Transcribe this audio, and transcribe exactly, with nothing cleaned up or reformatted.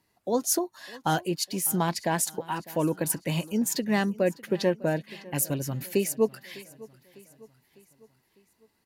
Also H T Smartcast को आप follow कर सकते हैं इंस्टाग्राम पर, ट्विटर पर, as well as on Facebook.